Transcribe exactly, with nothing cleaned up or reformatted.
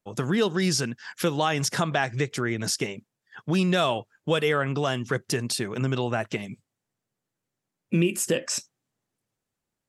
the real reason for the Lions' comeback victory in this game. We know what Aaron Glenn ripped into in the middle of that game. Meat sticks.